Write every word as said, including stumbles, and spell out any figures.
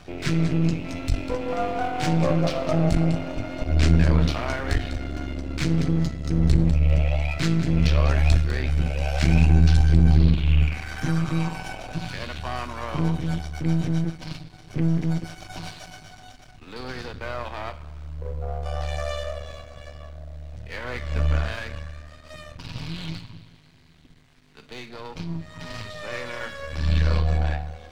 There was Irish, George the Greek, Xenophon Rose, Louis the Bellhop, Eric the Bag, the Beagle, the Sailor, Joe the Mac.